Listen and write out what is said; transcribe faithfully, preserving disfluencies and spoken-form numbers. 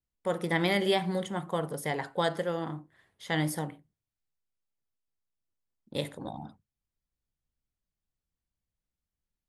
porque también el día es mucho más corto, o sea, a las cuatro ya no hay sol. Y es como,